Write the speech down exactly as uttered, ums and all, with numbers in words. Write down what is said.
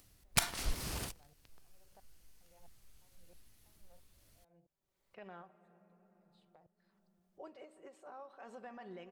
Genau. Und es ist auch, also wenn man länger